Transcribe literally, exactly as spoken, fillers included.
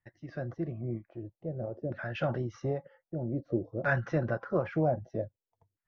计算机领域指电脑键盘上的一些用于组合按键的特殊按键。